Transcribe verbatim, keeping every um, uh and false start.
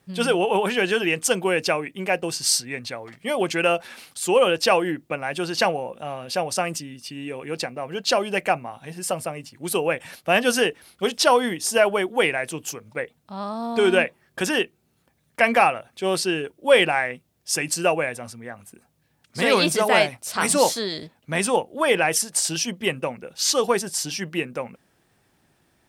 就是我我会觉得，就是连正规的教育应该都是实验教育，因为我觉得所有的教育本来就是像我呃，像我上一集其实有有讲到，我觉得教育在干嘛？还是上上一集无所谓，反正就是我觉得教育是在为未来做准备，哦，对不对？可是尴尬了，就是未来谁知道未来长什么样子？没有人知道未来，没错，没错，未来是持续变动的，社会是持续变动的。